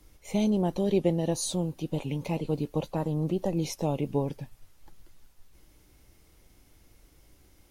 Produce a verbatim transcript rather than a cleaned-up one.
Sei animatori vennero assunti per l'incarico di portare in vita gli storyboard.